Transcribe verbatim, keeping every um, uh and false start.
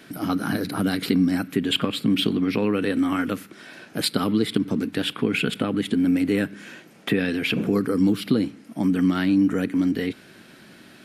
had, had actually met to discuss them. So there was already a narrative established in public discourse, established in the media, to either support or mostly undermine recommendations.